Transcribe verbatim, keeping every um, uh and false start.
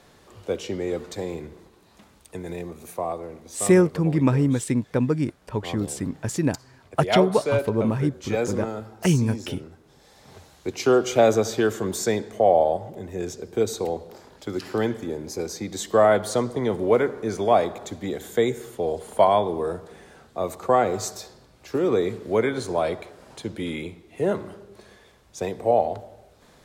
that she may obtain. In the name of the Father and of the Son. Sel thomgi mahi masing tambagi thokshil sing asina achauba afaba mahi purapada ai ngakki. The church has us hear from Saint Paul in his epistle to the Corinthians as he describes something of what it is like to be a faithful follower of Christ, truly what it is like to be him. Saint Paul